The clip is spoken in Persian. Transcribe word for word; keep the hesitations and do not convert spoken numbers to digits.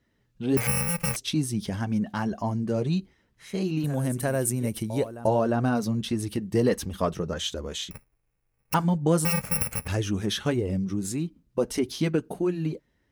چیزی که همین الان داری خیلی مهمتر از اینه که یه عالمه از اون چیزی که دلت میخواد رو داشته باشی. اما باز پژوهش‌های امروزی با تکیه به کلی